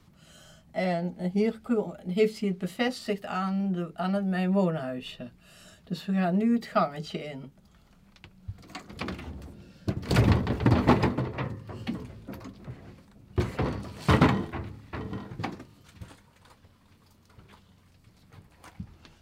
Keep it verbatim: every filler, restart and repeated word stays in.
En hier heeft hij het bevestigd aan, de, aan het, mijn woonhuisje. Dus we gaan nu het gangetje in.